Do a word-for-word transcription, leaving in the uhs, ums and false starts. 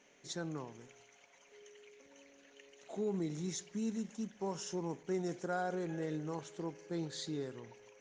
diciannove. Come gli spiriti possono penetrare nel nostro pensiero.